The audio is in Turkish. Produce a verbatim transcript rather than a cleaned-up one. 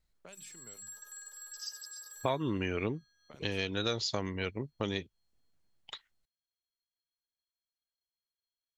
Ben düşünmüyorum. Sanmıyorum. Ben Ee, düşünmüyorum. neden sanmıyorum? Hani